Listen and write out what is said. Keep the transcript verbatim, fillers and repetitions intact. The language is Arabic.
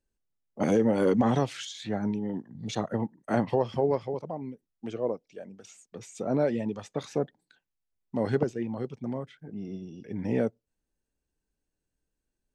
ما ما اعرفش يعني. مش ع... هو هو هو طبعا مش غلط يعني، بس بس انا يعني بستخسر موهبه زي موهبه نيمار، ال- ان هي